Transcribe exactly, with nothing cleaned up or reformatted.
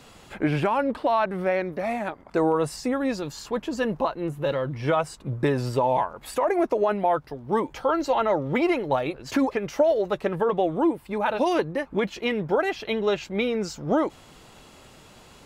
Jean-Claude Van Damme. There were a series of switches and buttons that are just bizarre. Starting with the one marked roof. Turns on a reading light. To control the convertible roof, you had a hood, which in British English means roof.